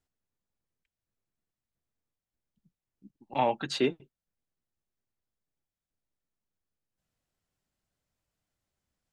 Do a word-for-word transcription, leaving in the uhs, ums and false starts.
어, 그치.